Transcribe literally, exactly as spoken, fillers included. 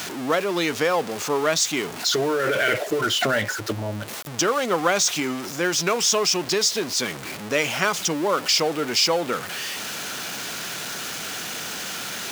readily available for rescue. So we're at, at a quarter strength at the moment. During a rescue, there's no social distancing. They have to work shoulder to shoulder.